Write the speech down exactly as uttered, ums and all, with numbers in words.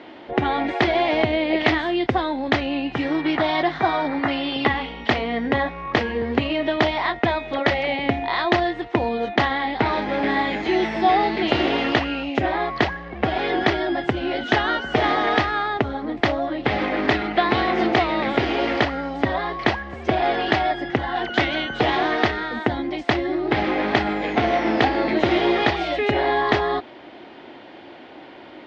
Promises, like how you told me you'll be there to hold me. I cannot believe the way I fell for it. I was a fool to buy all the lies you sold me. Drop, when will my teardrops stop? Falling for you, falling for you. Tuck, steady as a clock, drip drop. And someday soon, it will drip drop.